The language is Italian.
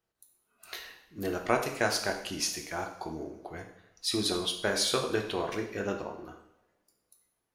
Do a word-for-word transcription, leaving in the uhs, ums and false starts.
Nella pratica scacchistica, comunque, si usano spesso le torri e la donna.